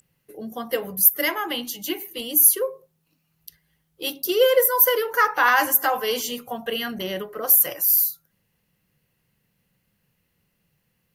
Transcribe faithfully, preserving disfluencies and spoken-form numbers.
um conteúdo extremamente difícil e que eles não seriam capazes, talvez, de compreender o processo.